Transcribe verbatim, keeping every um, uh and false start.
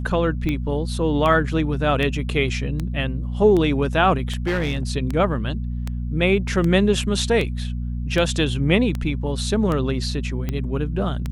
colored people, so largely without education and wholly without experience in government, made tremendous mistakes, just as many people similarly situated would have done.